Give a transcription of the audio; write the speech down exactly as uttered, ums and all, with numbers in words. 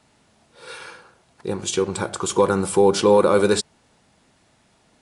The Emperor's Children Tactical Squad and the Forge Lord over this